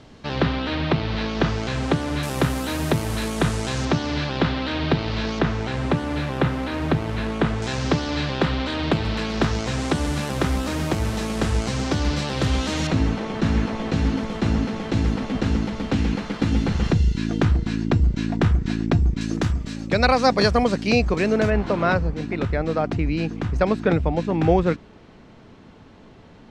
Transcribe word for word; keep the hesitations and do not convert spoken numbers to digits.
¿Qué onda, raza? Pues ya estamos aquí cubriendo un evento más aquí en Piloteando punto T V. Estamos con el famoso Moser.